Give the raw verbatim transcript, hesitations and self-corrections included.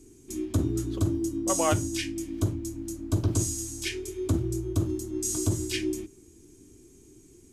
So, bye-bye.